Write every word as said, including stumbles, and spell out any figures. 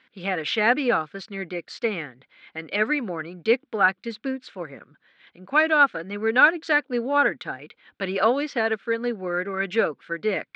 He had a shabby office near Dick's stand, and every morning Dick blacked his boots for him, and quite often they were not exactly watertight, but he always had a friendly word or a joke for Dick.